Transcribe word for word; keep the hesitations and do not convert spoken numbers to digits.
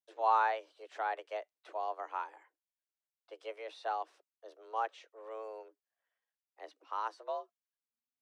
is why you try to get twelve or higher, to give yourself as much room as possible